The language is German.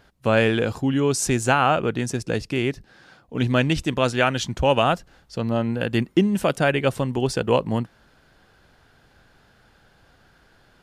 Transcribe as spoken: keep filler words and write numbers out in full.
weil Julio César, über den es jetzt gleich geht, und ich meine nicht den brasilianischen Torwart, sondern den Innenverteidiger von Borussia Dortmund,